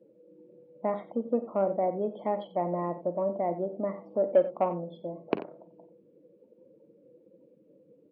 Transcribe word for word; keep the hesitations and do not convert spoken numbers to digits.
وقتی که کاربری کفش و نردبان در یک محصول ادغام میشه